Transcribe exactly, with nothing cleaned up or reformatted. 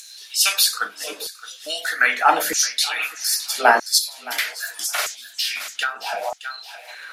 Subsequently, Walker made unofficial claims to land as far north as Cheat Gunhead.